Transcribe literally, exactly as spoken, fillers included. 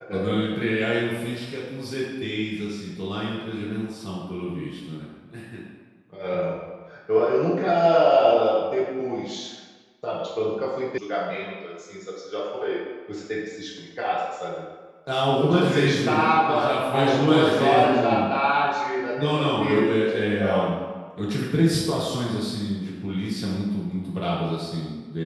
Quando eu entrei, aí eu fiz que é com Z Ts, assim, tô lá em outra dimensão, pelo visto, né? É. Eu, eu nunca depus, sabe? Tipo, eu nunca fui em julgamento, assim, sabe? Você já foi. Você teve que se explicar, sabe? Ah, algumas Você vezes. estava Já foi às algumas duas horas vezes. da tarde na Não, não, eu, terça-feira, é, é, não. eu tive três situações, assim, de polícia muito, muito bravas, assim,